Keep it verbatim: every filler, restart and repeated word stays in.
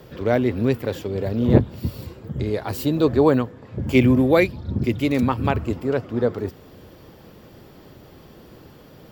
Naturales, nuestra soberanía, eh, haciendo que, bueno, que el Uruguay, que tiene más mar que tierra, estuviera presente.